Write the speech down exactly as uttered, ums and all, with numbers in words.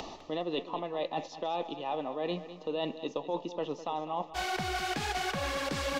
Remember to comment, rate, and subscribe if you haven't already. Till then, it's the Hawkey Special signing off.